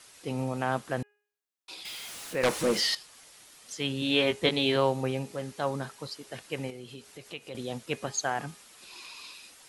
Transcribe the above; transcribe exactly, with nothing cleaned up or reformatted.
tengo nada planeado. Pero pues sí he tenido muy en cuenta unas cositas que me dijiste que querían que pasaran.